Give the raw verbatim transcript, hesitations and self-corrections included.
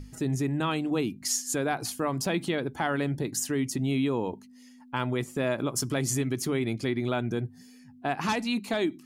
in nine weeks. So that's from Tokyo at the Paralympics through to New York, and with uh, lots of places in between, including London. Uh, how do you cope